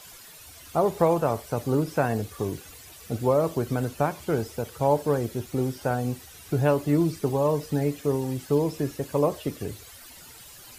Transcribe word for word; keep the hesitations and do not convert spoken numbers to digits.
Our products are Bluesign approved and work with manufacturers that cooperate with Bluesign to help use the world's natural resources ecologically.